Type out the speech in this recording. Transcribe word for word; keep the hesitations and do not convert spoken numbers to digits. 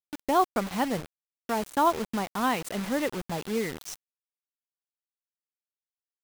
fell from heaven, for I saw it with my eyes and heard it with my ears.